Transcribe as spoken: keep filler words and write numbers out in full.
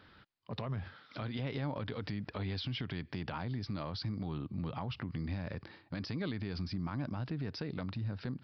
og drømme. Og ja, ja og, det, og, det, og jeg synes jo, det, det er dejligt, sådan, også hen mod, mod afslutningen her, at man tænker lidt her, sådan, sige, mange, meget af det, vi har talt om, de her fem